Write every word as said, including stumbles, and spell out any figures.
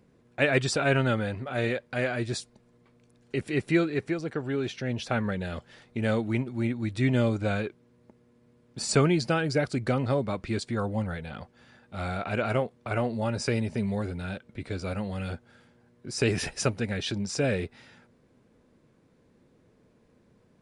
I, I just, I don't know, man. I, I, I just, it, it feels, it feels like a really strange time right now. You know, we, we, we do know that Sony's not exactly gung ho about P S V R one right now. Uh, I, I don't, I don't want to say anything more than that because I don't want to say something I shouldn't say.